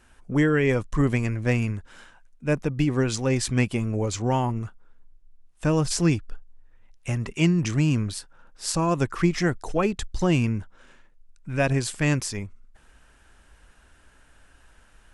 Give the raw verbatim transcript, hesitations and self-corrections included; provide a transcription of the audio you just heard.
weary of proving in vain that the beaver's lace-making was wrong, fell asleep, and in dreams saw the creature quite plain that his fancy